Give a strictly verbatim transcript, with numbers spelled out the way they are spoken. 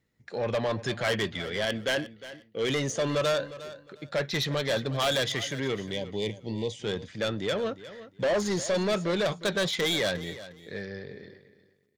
Orada mantığı kaybediyor. Yani ben öyle insanlara kaç yaşıma geldim hala şaşırıyorum ya, bu herif bunu nasıl söyledi falan diye, ama bazı insanlar böyle hakikaten şey yani... E,